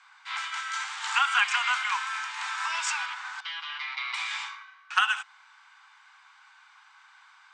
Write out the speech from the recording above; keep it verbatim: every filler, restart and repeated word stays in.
نزدك هدف yok. Nasıl? Hedef